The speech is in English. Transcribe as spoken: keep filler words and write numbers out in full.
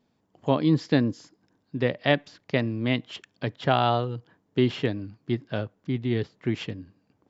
For instance, the apps can match a child patient with a paediatrician.